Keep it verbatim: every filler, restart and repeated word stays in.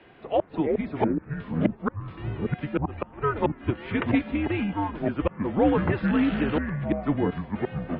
Also a piece of the ship T V is about the role of his slaves in order to get to work.